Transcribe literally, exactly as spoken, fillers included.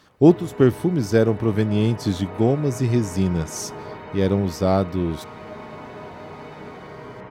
Outros perfumes eram provenientes de gomas e resinas e eram usados